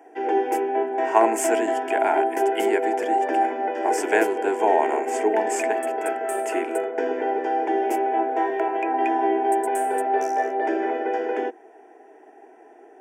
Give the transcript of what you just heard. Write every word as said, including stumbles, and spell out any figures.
Hans rike är ett evigt rike. Hans välde varar från släkte till.